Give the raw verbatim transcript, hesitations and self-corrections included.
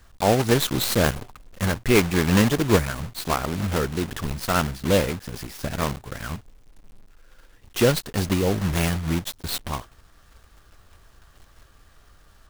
All this was settled, and a pig driven into the ground, sliding hurriedly between Simon's legs as he sat on the ground, just as the old man reached the spot.